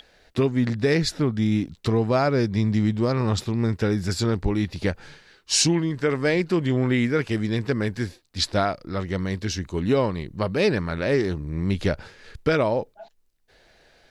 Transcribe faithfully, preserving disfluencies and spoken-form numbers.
trovi il destro di trovare, di individuare una strumentalizzazione politica sull'intervento di un leader che evidentemente ti sta largamente sui coglioni. Va bene, ma lei mica... Però